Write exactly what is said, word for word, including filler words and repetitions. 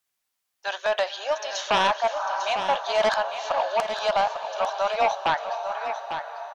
Der wurde hieltyd faker minderjierrigen feroardiele troch de rjochtbank.